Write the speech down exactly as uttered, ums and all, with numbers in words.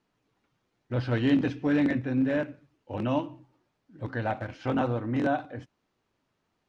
Los oyentes pueden entender o no lo que la persona dormida está